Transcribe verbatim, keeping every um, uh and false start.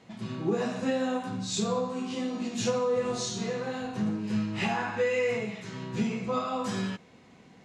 We're filled so we can control your spirit. Happy people.